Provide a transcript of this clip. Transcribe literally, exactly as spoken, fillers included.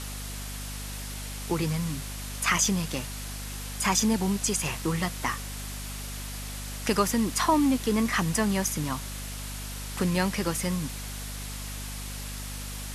우리는 자신에게, 자신의 몸짓에 놀랐다. 그것은 처음 느끼는 감정이었으며 분명 그것은